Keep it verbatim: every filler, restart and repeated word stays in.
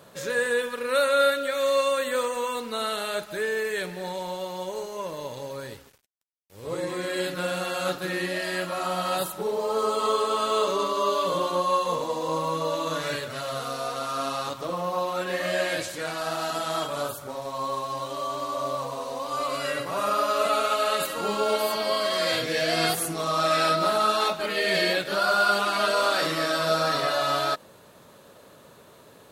Живрнёю на ты мой, ой, на ты Господь, да долеща Господь, Господь весной напредая.